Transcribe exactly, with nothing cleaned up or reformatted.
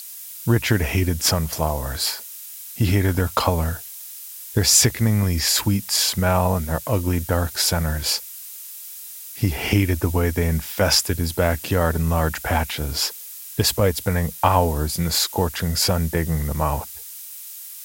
Richard hated sunflowers. He hated their color, their sickeningly sweet smell, and their ugly dark centers. He hated the way they infested his backyard in large patches, despite spending hours in the scorching sun digging them out.